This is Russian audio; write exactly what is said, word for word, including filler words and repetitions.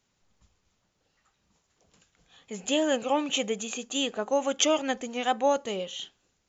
сделай громче до десяти какого черно ты не работаешь